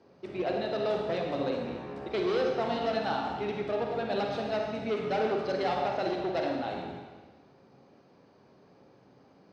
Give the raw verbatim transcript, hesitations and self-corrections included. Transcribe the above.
TDP అధినేతల్లో భయం మొదలైంది. ఇక ఏ సమయంలోనైనా టీడీపీ ప్రభుత్వమే లక్ష్యంగా సిబిఐ దాడులు జరిగే అవకాశాలు ఎక్కువగానే ఉన్నాయి.